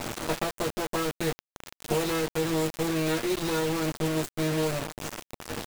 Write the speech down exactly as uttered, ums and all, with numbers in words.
ولا تموتن إلا وأنتم مسلمون